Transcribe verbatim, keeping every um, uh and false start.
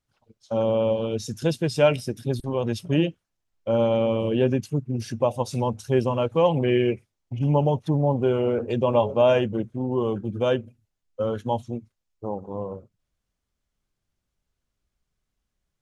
Euh, c'est très spécial, c'est très ouvert d'esprit. Euh, Il y a des trucs où je suis pas forcément très en accord, mais du moment que tout le monde euh, est dans leur vibe et tout, euh, good vibe, euh, je m'en fous. Genre, euh,